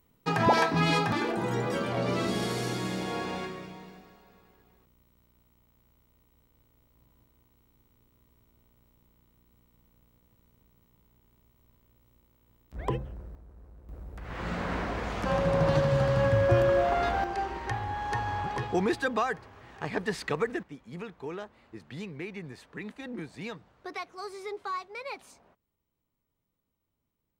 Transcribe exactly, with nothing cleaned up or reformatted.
Oh, Mister Bart, I have discovered that the evil cola is being made in the Springfield Museum. But that closes in five minutes.